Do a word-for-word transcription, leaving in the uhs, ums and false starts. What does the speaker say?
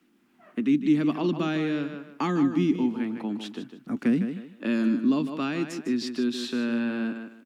Die, die hebben allebei uh, R en B overeenkomsten. Oké. Okay. Um, Love Bite is dus uh,